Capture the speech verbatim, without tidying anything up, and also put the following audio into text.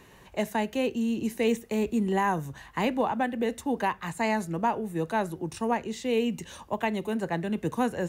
efake iface in love. Hayibo abantu bethuka asayazi noba uVuyokazi uthrowa ishade okanye kwenzeka ntoni because